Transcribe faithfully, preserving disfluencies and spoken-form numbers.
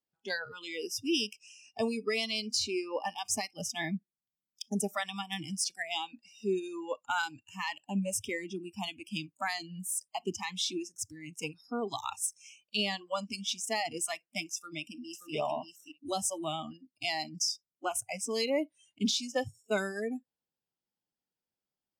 earlier this week, and we ran into an Upside listener. It's a friend of mine on Instagram who um, had a miscarriage, and we kind of became friends at the time she was experiencing her loss. And one thing she said is like, thanks for making me feel less alone and less isolated. And she's the third